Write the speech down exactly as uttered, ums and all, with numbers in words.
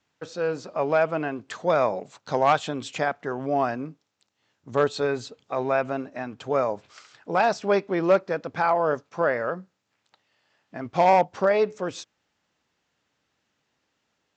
verses eleven and twelve. Colossians chapter one, verses eleven and twelve. Last week we looked at the power of prayer, and Paul prayed for